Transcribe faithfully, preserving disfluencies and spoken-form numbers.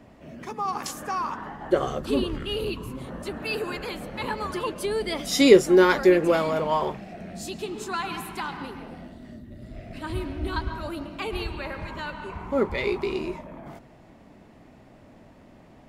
Come on, stop! Dog. He needs to be with his family. Don't do this. She is not doing well at all. She can try to stop me, but I am not going anywhere without you. Poor baby.